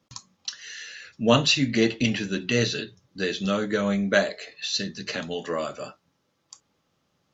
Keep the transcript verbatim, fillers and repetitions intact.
"Once you get into the desert, there's no going back," said the camel driver.